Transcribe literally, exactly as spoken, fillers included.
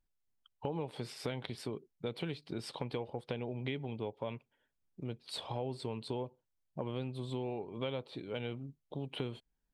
Homeoffice ist eigentlich so, natürlich, es kommt ja auch auf deine Umgebung drauf an, mit zu Hause und so. Aber wenn du so relativ eine gute